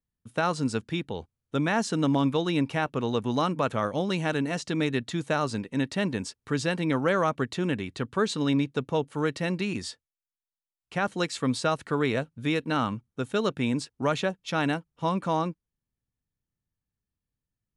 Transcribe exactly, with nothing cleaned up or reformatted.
thousands of people, the mass in the Mongolian capital of Ulaanbaatar only had an estimated two thousand in attendance, presenting a rare opportunity to personally meet the Pope for attendees. Catholics from South Korea, Vietnam, the Philippines, Russia, China, Hong Kong,